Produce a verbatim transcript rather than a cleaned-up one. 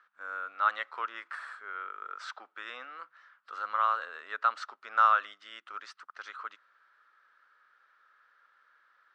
na několik skupin. To znamená, je tam skupina lidí, turistů, kteří chodí